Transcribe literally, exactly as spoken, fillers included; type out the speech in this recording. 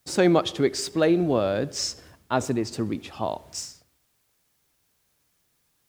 so much to explain words as it is to reach hearts.